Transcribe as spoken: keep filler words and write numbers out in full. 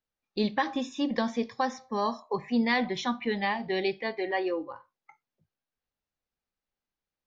Il participe dans ces trois sports aux finales de championnat de l'État de l'Iowa.